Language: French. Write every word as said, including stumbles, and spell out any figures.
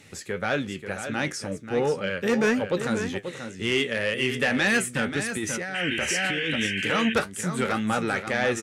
Parce que Val, des placements qui sont pas, euh, eh ben, sont pas transigés. Et euh, évidemment, c'est un peu spécial parce qu'il y a une grande partie du rendement de la caisse